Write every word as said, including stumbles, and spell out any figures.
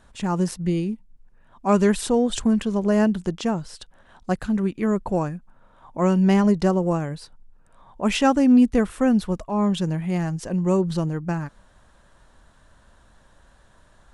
shall this be? Are their souls to enter the land of the just, like hungry Iroquois, or unmanly Delawares? Or shall they meet their friends with arms in their hands and robes on their back?